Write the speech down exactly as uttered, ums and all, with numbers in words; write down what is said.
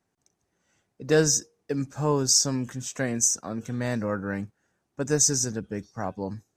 It does impose some constraints on command ordering, but this isn't a big problem.